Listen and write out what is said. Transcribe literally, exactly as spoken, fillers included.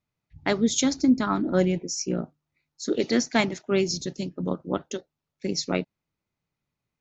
I was just in town earlier this year, so it is kind of crazy to think about what took place right.